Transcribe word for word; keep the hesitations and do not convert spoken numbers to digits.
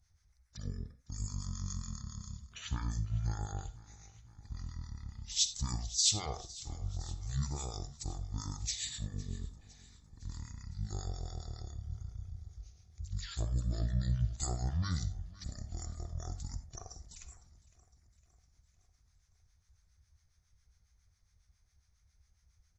c'è una sterzata, una virata verso la, diciamo, l'allontanamento dalla madrepatria.